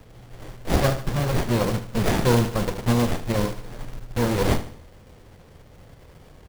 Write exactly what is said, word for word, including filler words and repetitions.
That power field is formed by the power field area.